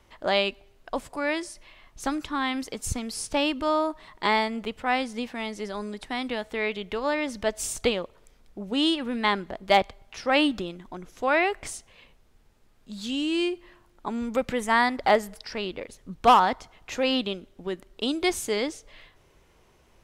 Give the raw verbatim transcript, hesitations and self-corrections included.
Like, of course, sometimes it seems stable and the price difference is only twenty or thirty dollars, but still, we remember that trading on Forex, you um, represent as the traders, but trading with indices,